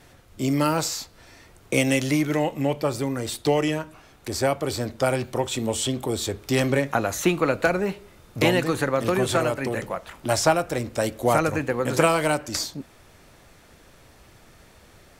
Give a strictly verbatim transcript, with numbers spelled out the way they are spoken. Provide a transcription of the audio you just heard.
y más en el libro Notas de una Historia, que se va a presentar el próximo cinco de septiembre. A las cinco de la tarde, en el Conservatorio, el Conservatorio, Sala treinta y cuatro. La Sala treinta y cuatro. Sala treinta y cuatro. Entrada gratis.